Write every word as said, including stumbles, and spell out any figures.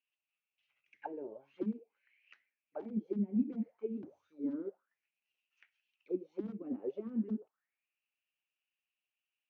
Alors, j'ai voilà, j'ai la liberté ici, hein, et j'ai voilà, j'ai un bloc